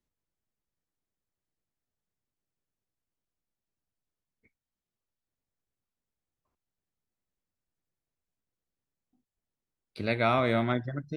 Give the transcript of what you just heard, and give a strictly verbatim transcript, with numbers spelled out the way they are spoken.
Que legal, eu imagino que